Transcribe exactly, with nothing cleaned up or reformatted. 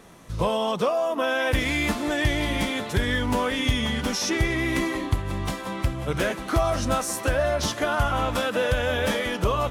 О, доме рідний, ти в моїй душі, де кожна стежка веде